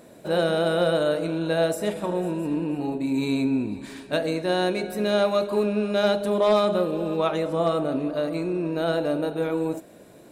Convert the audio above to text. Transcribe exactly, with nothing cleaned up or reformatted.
إلا سحر مبين أإذا متنا وكنا ترابا وعظاما أإنا لمبعوث